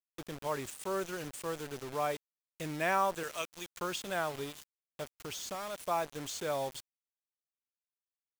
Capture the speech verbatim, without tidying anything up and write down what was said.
Republican Party further and further to the right, and now their ugly personalities have personified themselves